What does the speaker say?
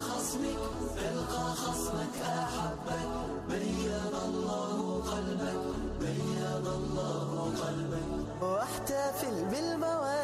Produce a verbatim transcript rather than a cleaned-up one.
خصمك القى خصمك أحبك بيض الله قلبك بيض الله قلبك واحتفل بالمواد